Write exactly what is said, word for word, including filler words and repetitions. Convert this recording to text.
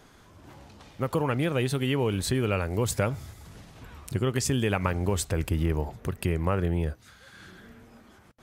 Me acuerdo una mierda y eso que llevo el sello de la langosta. Yo creo que es el de la mangosta el que llevo, porque madre mía.